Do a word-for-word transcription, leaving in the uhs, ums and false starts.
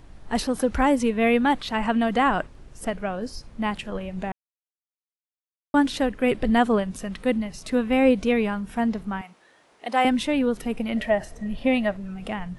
"I shall surprise you very much, I have no doubt," said Rose, naturally embarrassed. "You once showed great benevolence and goodness to a very dear young friend of mine, and I am sure you will take an interest in hearing of him again."